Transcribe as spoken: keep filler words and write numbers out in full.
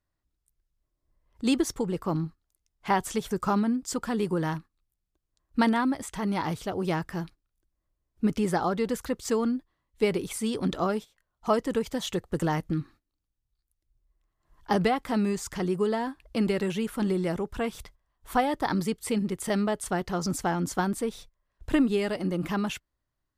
Liebes Publikum, herzlich willkommen zu Caligula. Mein Name ist Tanja Eichler-Ojaka. Mit dieser Audiodeskription werde ich Sie und euch heute durch das Stück begleiten. Albert Camus' Caligula in der Regie von Lilia Rupprecht feierte am siebzehnten Dezember zweitausendzweiundzwanzig Premiere in den Kammerspielen